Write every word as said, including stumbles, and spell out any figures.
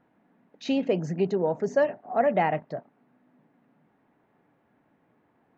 chief executive officer or a director.